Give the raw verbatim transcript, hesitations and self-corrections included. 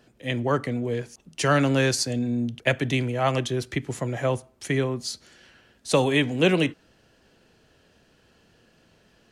and working with journalists and epidemiologists, people from the health fields. So it literally